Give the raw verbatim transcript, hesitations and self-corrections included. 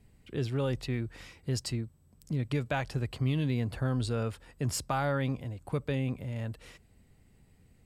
is really to is to you know give back to the community in terms of inspiring and equipping and